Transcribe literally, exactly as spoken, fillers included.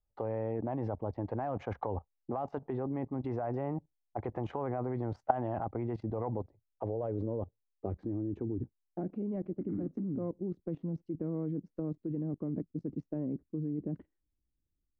to je na nezaplatené, to je najlepšia škola. dvadsaťpäť odmietnutí za deň a keď ten človek na druhý deň vstane a príde ti do roboty a volajú znova, tak z neho niečo bude. Aké je nejaké také percento úspešnosti toho, že z toho studeného kontaktu sa ti stane exkluzivita?